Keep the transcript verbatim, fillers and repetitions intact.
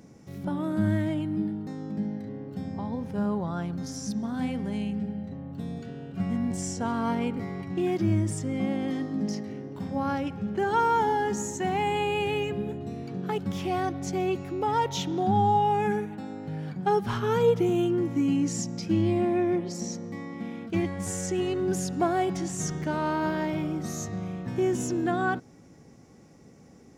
Fine, although I'm smiling, inside it isn't quite the same. I can't take much more of hiding these tears. It seems my disguise is not